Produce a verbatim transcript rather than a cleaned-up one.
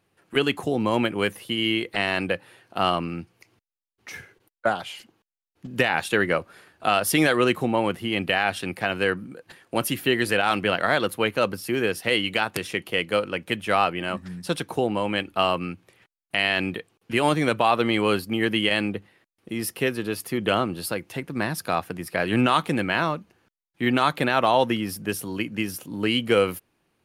really cool moment with he and um, Dash. Dash, there we go. Uh, seeing that really cool moment with he and Dash, and kind of their once he figures it out and be like, all right, let's wake up, let's do this. Hey, you got this shit, kid. Go, like, good job, you know. Mm-hmm. Such a cool moment. Um, and the only thing that bothered me was near the end, these kids are just too dumb. Just like, take the mask off of these guys. You're knocking them out. You're knocking out all these this le- these league of